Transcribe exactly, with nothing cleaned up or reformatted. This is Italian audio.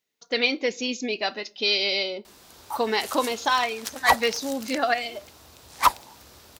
Fortemente sismica perché, come, come sai, insomma, il Vesuvio è,